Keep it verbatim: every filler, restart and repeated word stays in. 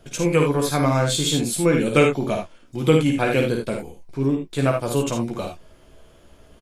총격으로 사망한 시신 이십팔 구가 무더기 발견됐다고 부르키나파소 정부가